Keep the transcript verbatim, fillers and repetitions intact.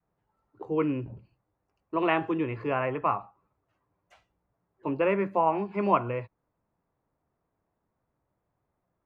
คุณโรงแรมคุณอยู่ในเครืออะไรหรือเปล่าผมจะได้ไปฟ้องให้หมดเลย